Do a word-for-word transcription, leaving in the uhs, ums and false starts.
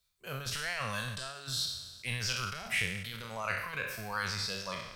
Mister Amlin does, in his introduction, give them a lot of credit for, as he says, like,